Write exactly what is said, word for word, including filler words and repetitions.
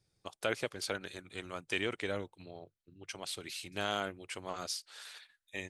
nostalgia pensar en, en- en lo anterior, que era algo como mucho más original, mucho más